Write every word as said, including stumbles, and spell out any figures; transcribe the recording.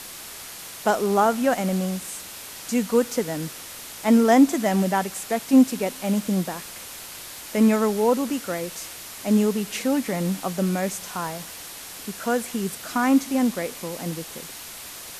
But love your enemies, do good to them, and lend to them without expecting to get anything back. Then your reward will be great, and you will be children of the Most High, because he is kind to the ungrateful and wicked.